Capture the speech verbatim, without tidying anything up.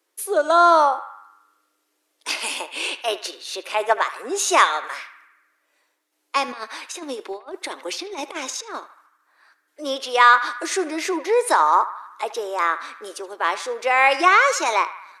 死了。哎，只是开个玩笑嘛。艾玛向韦伯转过身来大笑。你只要顺着树枝走，这样你就会把树枝压下来，